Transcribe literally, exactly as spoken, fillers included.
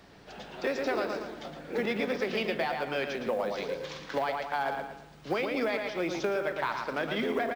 Just tell us, could you give us a hint about the merchandising? Like, uh, when you actually serve a customer, do you wrap